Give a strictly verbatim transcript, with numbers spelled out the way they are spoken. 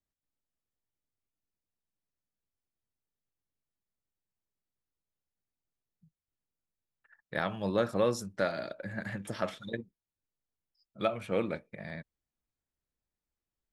يا عم والله خلاص انت انت حرفيا. لا مش هقول لك يعني.